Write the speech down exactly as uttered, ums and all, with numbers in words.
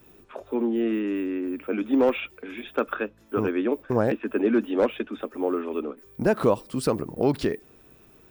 premier, enfin, le dimanche juste après le mmh. réveillon. Ouais. Et cette année, le dimanche, c'est tout simplement le jour de Noël. D'accord, tout simplement. Ok.